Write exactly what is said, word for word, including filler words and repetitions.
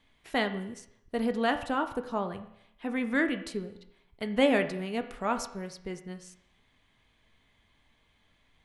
Families that had left off the calling have reverted to it, and they are doing a prosperous business.